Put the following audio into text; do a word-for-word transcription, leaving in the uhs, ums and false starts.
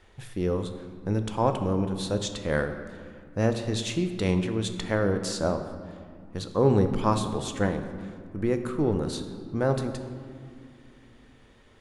feels, in the taut moment of such terror, that his chief danger was terror itself. His only possible strength would be a coolness amounting to